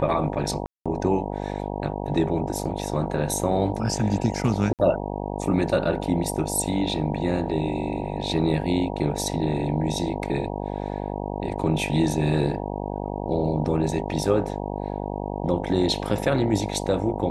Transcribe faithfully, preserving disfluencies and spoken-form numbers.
par, par exemple, Naruto, il y a des bandes de son qui sont intéressantes. Ouais, ça me dit quelque chose, ouais. Voilà. Full Metal Alchemist aussi, j'aime bien les génériques et aussi les musiques et, et qu'on utilise en, dans les épisodes. Donc les, je préfère les musiques, je t'avoue, qu'on